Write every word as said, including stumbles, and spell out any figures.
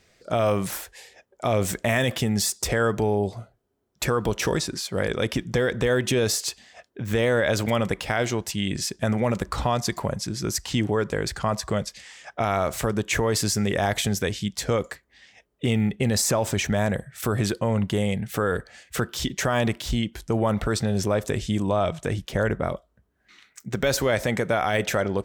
of of Anakin's terrible terrible choices, right? Like they're they're just there as one of the casualties and one of the consequences. That's a key word there, is consequence, uh, for the choices and the actions that he took in in a selfish manner for his own gain, for for ke- trying to keep the one person in his life that he loved, that he cared about. The best way I think that I try to look